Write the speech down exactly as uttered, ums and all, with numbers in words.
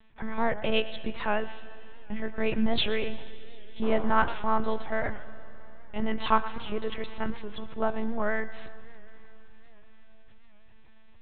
Her heart ached because, in her great misery, he had not fondled her and intoxicated her senses with loving words.